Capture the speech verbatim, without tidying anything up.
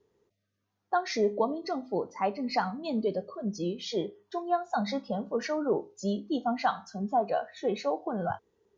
当时国民政府财政上面对的困局是中央丧失田赋收入及地方上存在着税收混乱。